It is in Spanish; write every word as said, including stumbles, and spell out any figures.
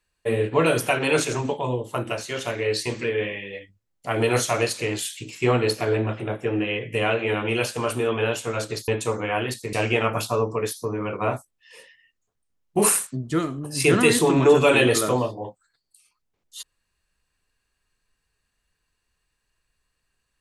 Eh, bueno, esta al menos es un poco fantasiosa, que siempre, eh, al menos sabes que es ficción, está en la imaginación de, de alguien. A mí las que más miedo me dan son las que estén hechos reales, que si alguien ha pasado por esto de verdad, uf, Yo, yo no he sientes visto un muchas nudo en el películas. estómago.